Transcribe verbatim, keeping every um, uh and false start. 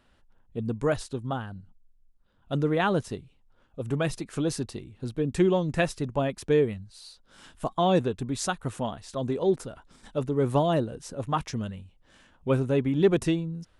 in the breast of man, and the reality of domestic felicity has been too long tested by experience for either to be sacrificed on the altar of the revilers of matrimony, whether they be libertines,